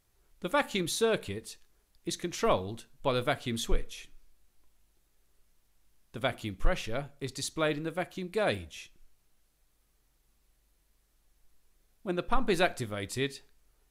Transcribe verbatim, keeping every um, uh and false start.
The vacuum circuit is controlled by the vacuum switch. The vacuum pressure is displayed in the vacuum gauge. When the pump is activated,